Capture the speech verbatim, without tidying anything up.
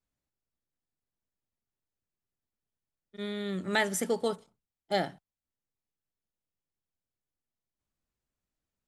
Hum, mas você colocou. Ah,